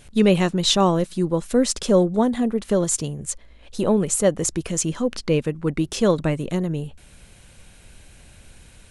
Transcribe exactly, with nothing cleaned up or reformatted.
You may have Michal if you will first kill one hundred Philistines." He only said this because he hoped David would be killed by the enemy.